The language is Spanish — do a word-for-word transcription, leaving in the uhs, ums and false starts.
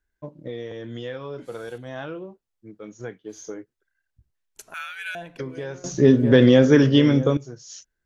eh, miedo de perderme algo, entonces aquí estoy. Ah, mira, qué ¿Tú qué bueno. has- eh, venías del gym entonces?